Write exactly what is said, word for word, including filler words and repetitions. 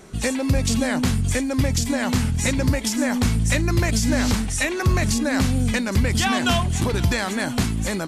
In the mix now, in the mix now, in the mix now, in the mix now, in the mix now, in the mix now. Put it down now, in the